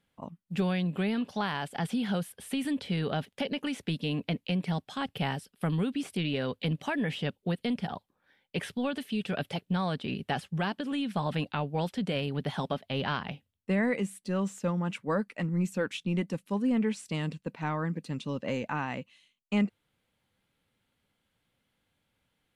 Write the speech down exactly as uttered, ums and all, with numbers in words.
Join Graham Class as he hosts Season two of Technically Speaking, an Intel podcast from Ruby Studio in partnership with Intel. Explore the future of technology that's rapidly evolving our world today with the help of A I. There is still so much work and research needed to fully understand the power and potential of A I. And